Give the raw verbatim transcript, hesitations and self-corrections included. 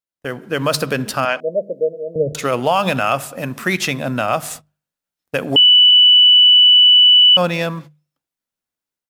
There, there must have been time, there must have been in Lystra long enough and preaching enough that Iconium